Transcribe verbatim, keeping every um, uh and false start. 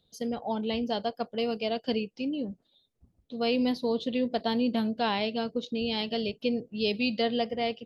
जैसे मैं ऑनलाइन ज्यादा कपड़े वगैरह खरीदती नहीं हूँ, तो वही मैं सोच रही हूँ, पता नहीं ढंग का आएगा कुछ नहीं आएगा, लेकिन ये भी डर लग रहा है कि